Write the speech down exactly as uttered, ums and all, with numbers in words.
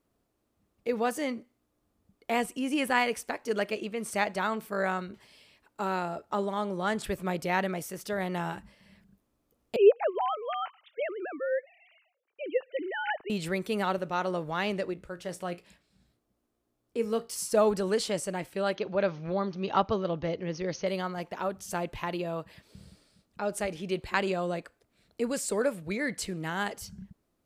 it wasn't as easy as I had expected. Like I even sat down for um uh, a long lunch with my dad and my sister, and uh, be drinking out of the bottle of wine that we'd purchased. Like it looked so delicious, and I feel like it would have warmed me up a little bit. And as we were sitting on like the outside patio, outside heated patio, like it was sort of weird to not